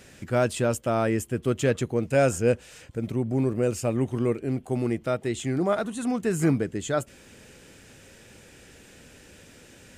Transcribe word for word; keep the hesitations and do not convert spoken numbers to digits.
Și asta este tot ceea ce contează pentru bunul mers al lucrurilor în comunitate și nu numai. Aduceți multe zâmbete și asta